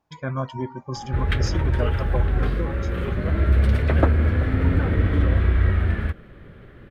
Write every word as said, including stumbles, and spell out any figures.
cannot be People's Democracy without the popular vote.